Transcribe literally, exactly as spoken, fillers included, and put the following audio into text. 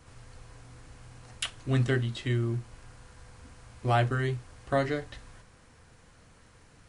Win thirty-two library project.